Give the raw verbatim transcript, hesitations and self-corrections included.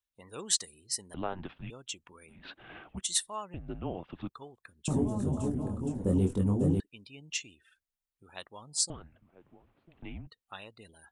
In those days, in the land of the Ojibways, which is far in the north of the Cold Country, there lived an old Indian chief who had one son named Iadilla.